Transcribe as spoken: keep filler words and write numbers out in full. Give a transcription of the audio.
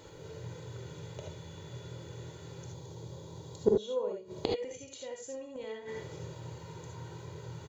джой это сейчас у меня